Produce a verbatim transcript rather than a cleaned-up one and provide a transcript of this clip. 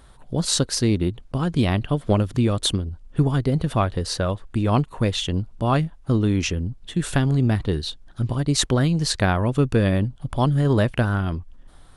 was succeeded by the aunt of one of the yachtsmen, who identified herself beyond question by allusion to family matters and by displaying the scar of a burn upon her left arm.